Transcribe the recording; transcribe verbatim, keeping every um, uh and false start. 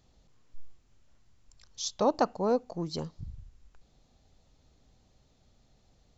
что такое кузя